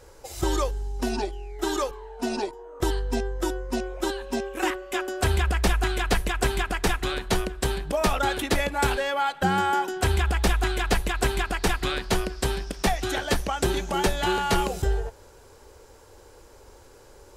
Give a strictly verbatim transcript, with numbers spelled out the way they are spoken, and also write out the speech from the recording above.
Duro, duro, duro, duro. Bora que viene arrebatado. Échale el panty para el lado.